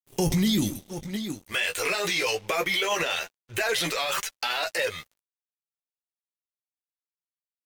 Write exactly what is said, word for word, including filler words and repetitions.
Opnieuw, opnieuw met Radio Babylona duizend acht A M.